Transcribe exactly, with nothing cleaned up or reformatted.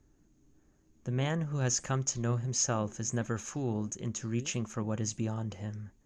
The man who has come to know himself is never fooled into reaching for what is beyond him.